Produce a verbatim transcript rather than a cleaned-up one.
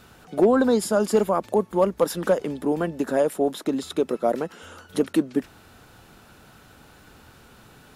gold में इस साल सिर्फ आपको ट्वेल्व परसेंट का इम्प्रूवमेंट दिखा है फोर्ब्स के लिस्ट के प्रकार में, जबकि